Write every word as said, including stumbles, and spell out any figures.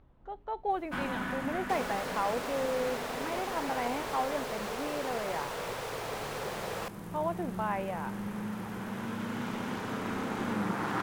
ก็ก็กูจริงๆอ่ะกูไม่ได้ใส่ใจเขากูไม่ได้ทำอะไรให้เขาอย่างเต็มที่เลยอ่ะเพราะว่าถึงไปอ่ะ